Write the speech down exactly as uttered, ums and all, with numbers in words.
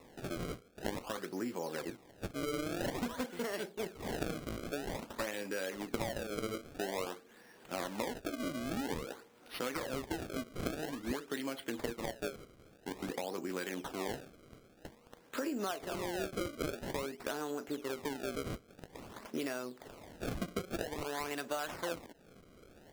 hard to believe already. And uh, you go for uh, most of the year. So I guess we've pretty much been taking all that we let in cool. Pretty much. I mean, I don't want people to think, you know, along in a bus.